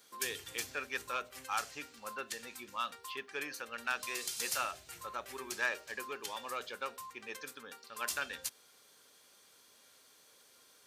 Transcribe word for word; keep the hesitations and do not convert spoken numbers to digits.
Hector के तहत आर्थिक मदद देने की मांग शेतकरी संगठन के नेता तथा पूर्व विधायक एडवोकेट वामनराव चटप के नेतृत्व में संगठन ने